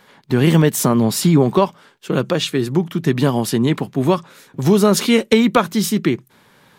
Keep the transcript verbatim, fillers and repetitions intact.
de Rire Médecin Nancy ou encore sur la page Facebook. Tout est bien renseigné pour pouvoir vous inscrire et y participer.